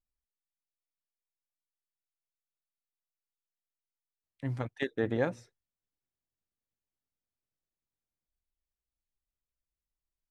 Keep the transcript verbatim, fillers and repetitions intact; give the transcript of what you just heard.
Infantil, dirías.